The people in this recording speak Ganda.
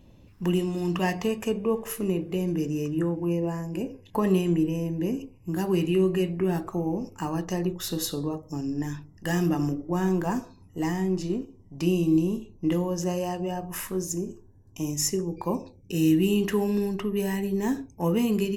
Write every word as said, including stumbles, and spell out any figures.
Buli muntu ateekeddwa okufuna eddembe lye ery'obwebange ko n'emirembe nga bwe lyogeddwako awatali kusosolwa kwonna. Gamba mu ggwanga, langi, ddiini, ndowooza ya byabufuzi, ensibuko, ebintu omuntu by'alina oba engeri